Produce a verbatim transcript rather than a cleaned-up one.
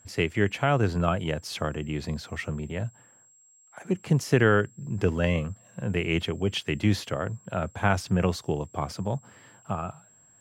say if your child has not yet started using social media, I would consider delaying the age at which they do start, uh, past middle school if possible. Uh,